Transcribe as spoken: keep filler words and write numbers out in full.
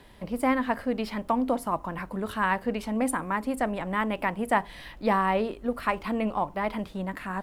อย่างที่แจ้งนะคะคือดิฉันต้องตรวจสอบก่อนค่ะคุณลูกค้าคือดิฉันไม่สามารถที่จะมีอำนาจในการที่จะย้ายลูกค้าอีกท่านหนึ่งออกได้ทันทีนะคะ